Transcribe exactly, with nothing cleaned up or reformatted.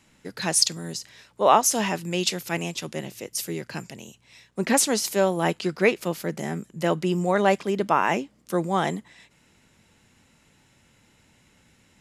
Your customers will also have major financial benefits for your company. When customers feel like you're grateful for them, they'll be more likely to buy, for one,